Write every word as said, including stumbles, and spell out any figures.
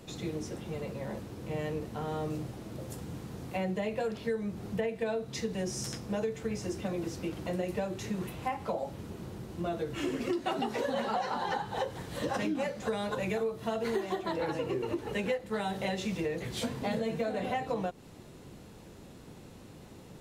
students of Hannah Arendt, and um, and they go to hear, they go to this, Mother Teresa's coming to speak, and they go to heckle Mother Teresa. They get drunk, they go to a pub in the afternoon, they get, they get drunk, as you do, and they go to heckle Mother